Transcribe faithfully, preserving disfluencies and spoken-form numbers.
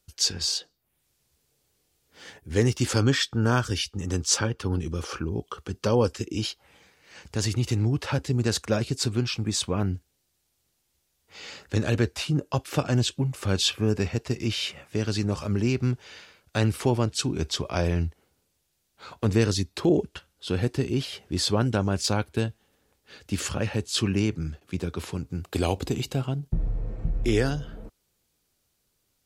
Wenn ich die vermischten Nachrichten in den Zeitungen überflog, bedauerte ich, dass ich nicht den Mut hatte, mir das Gleiche zu wünschen wie Swann. Wenn Albertine Opfer eines Unfalls würde, hätte ich, wäre sie noch am Leben, einen Vorwand zu ihr zu eilen. Und wäre sie tot, so hätte ich, wie Swann damals sagte, die Freiheit zu leben wiedergefunden. Glaubte ich daran? Er